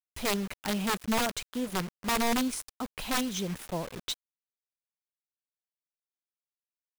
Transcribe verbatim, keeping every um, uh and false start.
think I have not given the least occasion for it.